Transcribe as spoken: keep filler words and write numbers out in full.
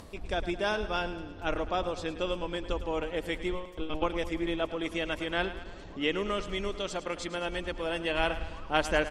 Capital van arropados en todo momento por efectivos de la Guardia Civil y la Policía Nacional y en unos minutos aproximadamente podrán llegar hasta el